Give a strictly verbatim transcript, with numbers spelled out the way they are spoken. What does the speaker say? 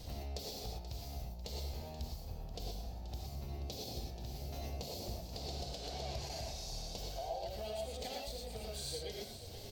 Across Wisconsin from Civic